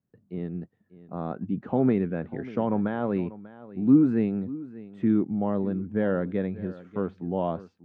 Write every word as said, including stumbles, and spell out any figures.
in uh, the co-main event here. Sean O'Malley losing to Marlon Vera, getting his first loss.